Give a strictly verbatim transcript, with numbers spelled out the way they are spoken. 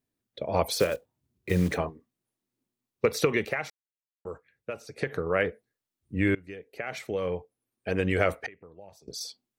to offset income, but still get cash flow. That's the kicker, right? You get cash flow and then you have paper losses.